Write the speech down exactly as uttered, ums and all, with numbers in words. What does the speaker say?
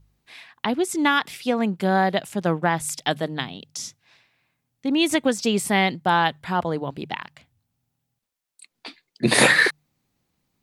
I was not feeling good for the rest of the night. The music was decent, but probably won't be back.